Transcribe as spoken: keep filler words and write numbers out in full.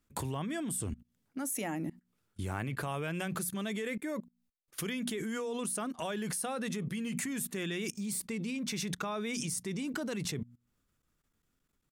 Kullanmıyor musun? Nasıl yani? Yani kahvenden kısmına gerek yok. Frink'e üye olursan aylık sadece bin iki yüz T L'ye istediğin çeşit kahveyi istediğin kadar içebilirsin.